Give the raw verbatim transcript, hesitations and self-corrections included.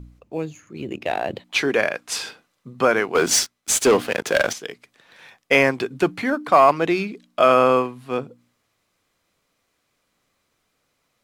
was really good. True that, but it was still fantastic. And the pure comedy of